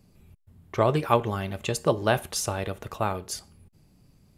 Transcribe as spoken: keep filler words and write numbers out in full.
Draw the outline of just the left side of the clouds.